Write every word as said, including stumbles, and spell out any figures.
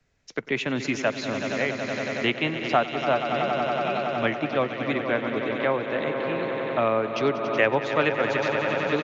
Expectation उसी हिसाब से होगी, राइट। लेकिन साथ ही साथ में मल्टी क्लाउड की भी रिक्वायरमेंट होती है। क्या होता है कि जो डेवऑप्स वाले प्रोजेक्ट्स होते हैं